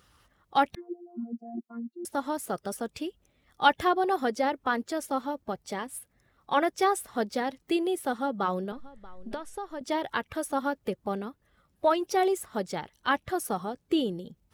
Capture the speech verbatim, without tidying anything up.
ଅଠାବନ ହଜାର ପାଞ୍ଚଶହ ସତଷଠି, ଅଠାବନ ହଜାର ପାଞ୍ଚଶହ ପଚାଶ, ଅଣଚାଶ ହଜାର ତିନିଶହ ବାଉନ, ଦଶ ହଜାର ଆଠଶହ ତେପନ, ପଇଁଚାଳିଶ ହଜାର ଆଠଶହ ତିନି ।